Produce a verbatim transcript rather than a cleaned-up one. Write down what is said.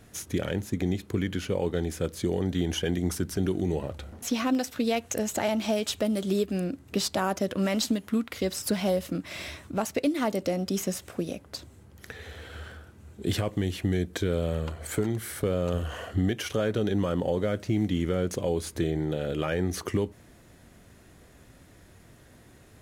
Das ist die einzige nicht politische Organisation, die einen ständigen Sitz in der UNO hat. Sie haben das Projekt Sei ein Held, spende Leben gestartet, um Menschen mit Blutkrebs zu helfen. Was beinhaltet denn dieses Projekt? Ich habe mich mit äh, fünf äh, Mitstreitern in meinem Orga-Team, die jeweils aus den äh, Lions Club